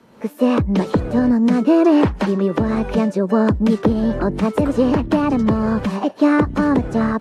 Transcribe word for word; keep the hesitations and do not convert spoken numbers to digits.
癖の人の流れ君は感情を右を立てるし誰も笑顔のジョブ